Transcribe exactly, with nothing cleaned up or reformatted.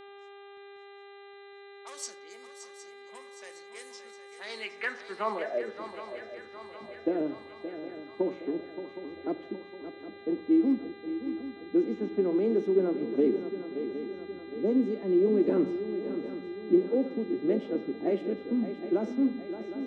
Außerdem kommt bei den Gänsen eine ganz besondere Eigenschaft der Forschung entgegen. Das ist das Phänomen des sogenannten Trägers. Wenn Sie eine junge Gans in Obhut des Menschen auf dem Ei schleppen lassen,